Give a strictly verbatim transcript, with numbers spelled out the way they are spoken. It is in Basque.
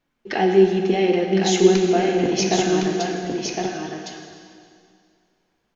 alde egitea erabil zuen bat liskarra garratxa.